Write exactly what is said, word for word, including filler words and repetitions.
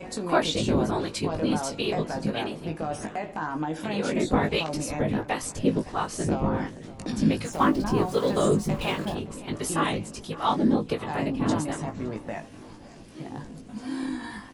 Of course, Shaken was only too pleased to be able to do anything for her. And he ordered Barbaik to spread her best tablecloths in the barn, to make a quantity of little loaves and pancakes, and besides, to keep all the milk given by the cows. I'm just happy with that. Yeah.